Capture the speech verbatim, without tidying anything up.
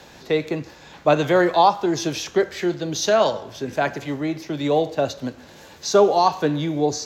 taken by the very authors of Scripture themselves. In fact, if you read through the Old Testament, so often you will